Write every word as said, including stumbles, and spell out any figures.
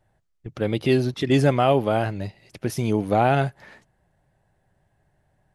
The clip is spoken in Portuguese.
E provavelmente eles utilizam mal o V A R, né? Tipo assim, o V A R.